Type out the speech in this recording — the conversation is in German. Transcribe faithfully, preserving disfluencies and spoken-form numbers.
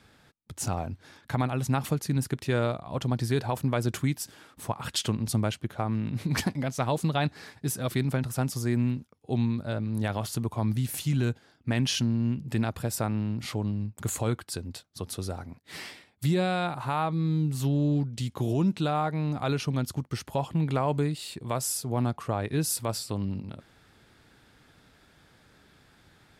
bezahlen. Kann man alles nachvollziehen. Es gibt hier automatisiert haufenweise Tweets. Vor acht Stunden zum Beispiel kam ein ganzer Haufen rein. Ist auf jeden Fall interessant zu sehen, um ähm, ja rauszubekommen, wie viele Menschen den Erpressern schon gefolgt sind, sozusagen. Wir haben so die Grundlagen alle schon ganz gut besprochen, glaube ich, was WannaCry ist, was so ein